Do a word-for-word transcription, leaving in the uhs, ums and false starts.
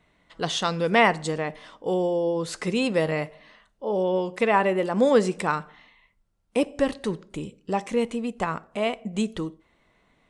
lasciando emergere o scrivere o creare della musica. È per tutti, la creatività è di tutti.